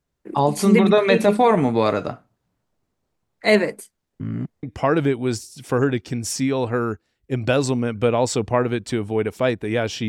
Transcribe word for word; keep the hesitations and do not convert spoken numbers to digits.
Altın İçinde bir burada şey. metafor mu bu arada? Evet. Hmm. Part of it was for her to conceal her embezzlement, but also part of it to avoid a fight. That yeah, she